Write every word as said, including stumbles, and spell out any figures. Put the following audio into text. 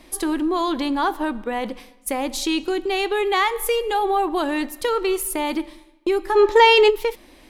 stood molding of her bread. Said she, good neighbor Nancy, no more words to be said. You complain in fifty